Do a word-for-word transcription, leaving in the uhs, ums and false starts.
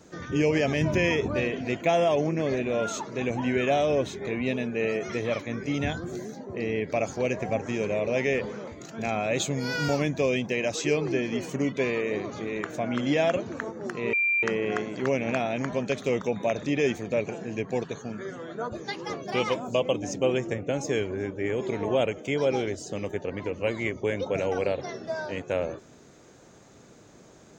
Y obviamente de, de cada uno de los, de los liberados que vienen de, desde Argentina eh, para jugar este partido. La verdad que nada, es un, un momento de integración, de disfrute eh, familiar eh, eh, y bueno, nada, en un contexto de compartir y disfrutar el deporte juntos. Pero va a participar de esta instancia de, de otro lugar. ¿Qué valores son los que transmite el rugby que pueden colaborar en esta